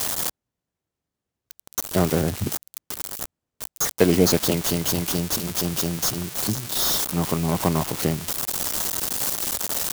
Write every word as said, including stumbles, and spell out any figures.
Al revés. Religiosa, ¿quién, quién, quién, quién, quién, quién, quién, quién, quién? No conozco, no conozco, ¿quién?